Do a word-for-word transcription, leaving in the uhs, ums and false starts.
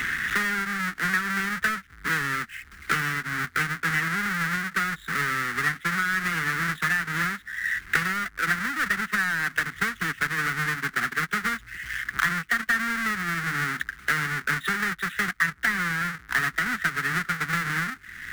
son elementos eh, eh, en, en algunos momentos eh, de la semana y en algunos horarios, pero el aumento de tarifa per se se disparó en el dos mil veinticuatro. Entonces, al estar también el, el, el sueldo del chofer atado a la tarifa por el viejo convenio,